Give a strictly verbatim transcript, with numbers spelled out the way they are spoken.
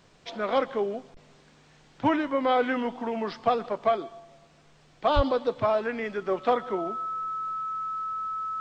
نغر کوو پولې به معلوم کړو موږ پل په پل پام به د پالنې د دفتر کوو